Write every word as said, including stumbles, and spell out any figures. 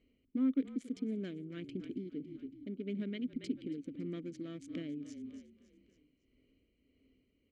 Margaret was sitting alone writing to Edith and giving her many particulars of her mother's last days.